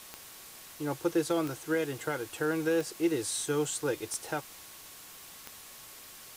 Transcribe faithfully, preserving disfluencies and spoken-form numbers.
you know, put this on the thread and try to turn this, it is so slick. It's tough.